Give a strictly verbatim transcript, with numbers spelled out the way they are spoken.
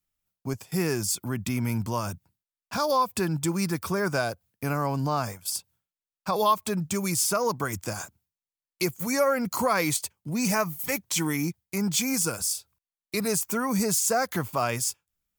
with His redeeming blood. How often do we declare that in our own lives? How often do we celebrate that? If we are in Christ, we have victory in Jesus. It is through His sacrifice